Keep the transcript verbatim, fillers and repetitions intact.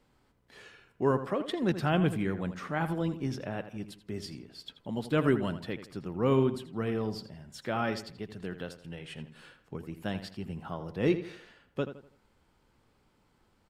We're approaching the time of year when traveling is at its busiest. Almost everyone takes to the roads, rails, and skies to get to their destination for the Thanksgiving holiday. But